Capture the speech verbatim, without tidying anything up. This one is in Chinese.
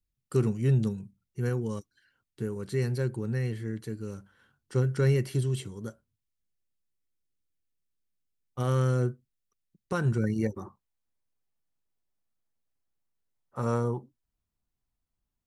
各种运动，因为我对我之前在国内是这个专专业踢足球的，呃，半专业吧，呃，